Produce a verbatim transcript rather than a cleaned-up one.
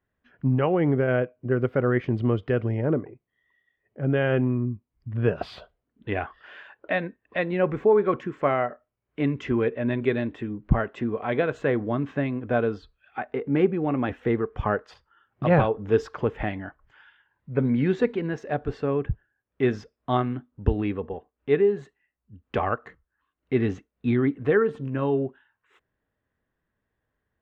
knowing that they're the Federation's most deadly enemy. And then this. Yeah. And, and you know, before we go too far into it and then get into part two, I got to say one thing that is, it may be one of my favorite parts yeah. about this cliffhanger. The music in this episode is unbelievable. It is dark. It is eerie. There is no